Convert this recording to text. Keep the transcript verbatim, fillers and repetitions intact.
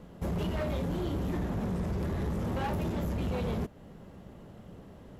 Bigger than me. Garbage is bigger than me.